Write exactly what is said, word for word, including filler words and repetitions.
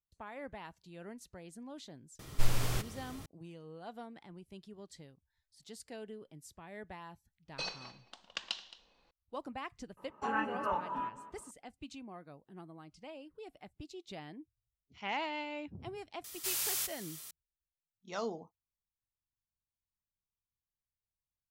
Inspire Bath deodorant sprays and lotions. Use them, we love them, and we think you will too. So just go to inspire bath dot com. Welcome back to the Fit Burn Girls podcast. This is F B G Margot, and on the line today we have F B G Jen. Hey. And we have F B G Kristen. Yo.